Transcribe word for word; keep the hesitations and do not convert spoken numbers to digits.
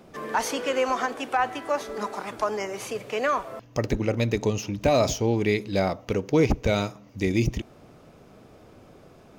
Así quedemos antipáticos, nos corresponde decir que no. Particularmente consultada sobre la propuesta de distribución